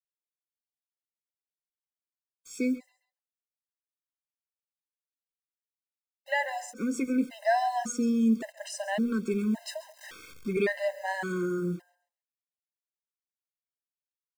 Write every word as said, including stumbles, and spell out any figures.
Sí. Claro, un significado así interpersonal no tiene mucho. Yo creo que es más...